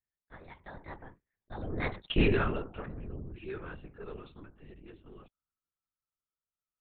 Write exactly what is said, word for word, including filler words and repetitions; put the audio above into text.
al llarg de l'etapa. L'alumnat. Quin era l'entorn d'Biologia bàsica de les matèries de les